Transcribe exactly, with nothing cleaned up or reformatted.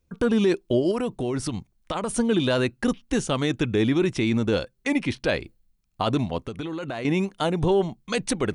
ഹോട്ടലിലെ ഓരോ കോഴ്സും തടസ്സങ്ങളില്ലാതെ കൃത്യസമയത്ത് ഡെലിവറി ചെയ്യുന്നത് എനിക്കിഷ്ടായി. അത് മൊത്തത്തിലുള്ള ഡൈനിംഗ് അനുഭവം മെച്ചപ്പെടുത്തി.